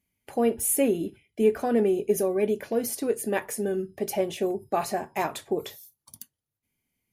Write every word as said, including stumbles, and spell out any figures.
Point C, the economy is already close to its maximum potential butter output.